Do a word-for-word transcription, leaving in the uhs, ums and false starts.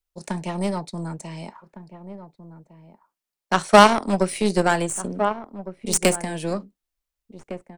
pour t'incarner dans ton intérieur. Pour t'incarner dans ton intérieur. Parfois, on refuse de voir les signes, jusqu'à ce qu'un jour, jusqu'à ce qu'un